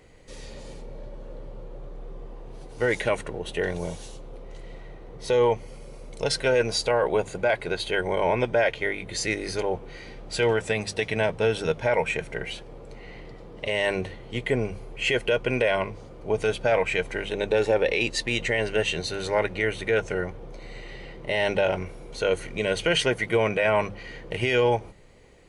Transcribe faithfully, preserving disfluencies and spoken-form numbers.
Very comfortable steering wheel. So let's go ahead and start with the back of the steering wheel. On the back here you can see these little silver things sticking up. Those are the paddle shifters, and you can shift up and down with those paddle shifters, and it does have an eight speed transmission, so there's a lot of gears to go through. And um, so if you know, especially if you're going down a hill